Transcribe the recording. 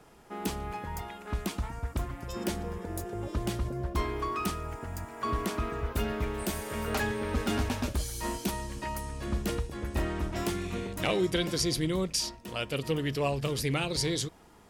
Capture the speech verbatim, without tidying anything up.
nou i trenta-sis minuts, la tertúlia habitual dels dimarts és